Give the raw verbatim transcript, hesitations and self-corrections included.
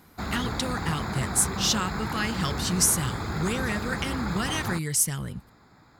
Outdoor Outfits. Shopify helps you sell wherever and whatever you're selling.